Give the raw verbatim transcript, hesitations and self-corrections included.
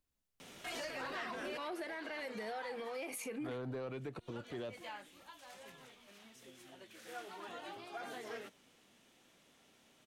Todos eran revendedores, no voy a decir nada. Revendedores de cosas piratas.